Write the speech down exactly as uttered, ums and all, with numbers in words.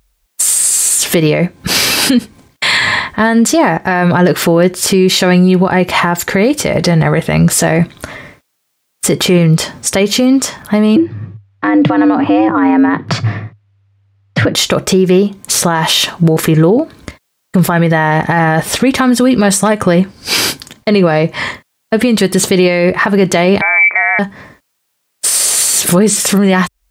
video. And yeah, um, I look forward to showing you what I have created and everything. So sit tuned. Stay tuned, I mean. And when I'm not here, I am at twitch.tv slash wolfielaw. You can find me there uh, three times a week, most likely. Anyway, hope you enjoyed this video. Have a good day. Uh, voice from the